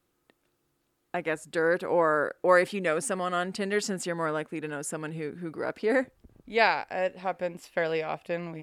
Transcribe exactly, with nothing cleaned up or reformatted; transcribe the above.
I guess, dirt, or or if you know someone on Tinder, since you're more likely to know someone who, who grew up here? Yeah, it happens fairly often. We